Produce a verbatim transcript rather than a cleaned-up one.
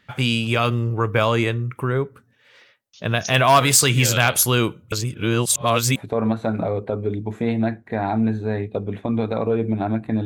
happy young rebellion group. And and obviously he's an absolute. فطار مثلا او طب البوفيه هناك عامل ازاي؟ طب الفندق ده قريب من الاماكن